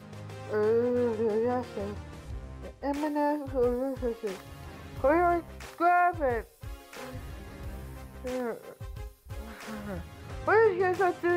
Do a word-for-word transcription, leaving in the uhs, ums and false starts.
Reaction. Imminent relationship. Clear graphic. What is your